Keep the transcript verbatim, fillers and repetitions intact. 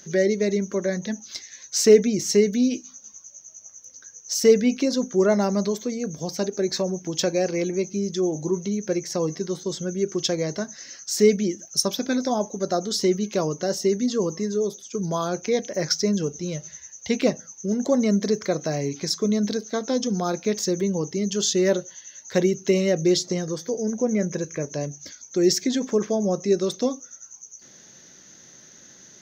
Very very important है। सेबी सेबी सेबी के जो पूरा नाम है दोस्तों, ये बहुत सारी परीक्षाओं में पूछा गया। रेलवे की जो ग्रुप डी परीक्षा हुई थी दोस्तों, उसमें भी ये पूछा गया था। सेबी, सबसे पहले तो आपको बता दूं सेबी क्या होता है। सेबी जो होती है, जो जो मार्केट एक्सचेंज होती हैं, ठीक है, उनको नियंत्रित करता है। किसको नियंत्रित करता है? जो मार्केट सेविंग होती हैं, जो शेयर खरीदते हैं या बेचते हैं दोस्तों, उनको नियंत्रित करता है। तो इसकी जो फुल फॉर्म होती है दोस्तों,